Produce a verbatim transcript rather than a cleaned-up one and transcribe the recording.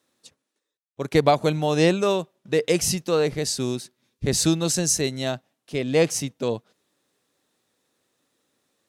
Porque bajo el modelo de éxito de Jesús, Jesús nos enseña que el éxito